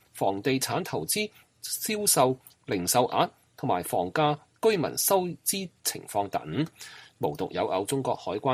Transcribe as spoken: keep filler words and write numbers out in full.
房地產投資、銷售、零售額同埋房價、居民收支情況等。無獨有偶，中國海關